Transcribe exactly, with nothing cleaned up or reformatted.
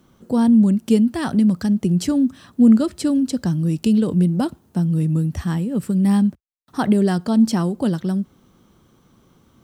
Quan muốn kiến tạo nên một căn tính chung, nguồn gốc chung cho cả người Kinh Lộ miền Bắc và người Mường Thái ở phương Nam. Họ đều là con cháu của Lạc Long.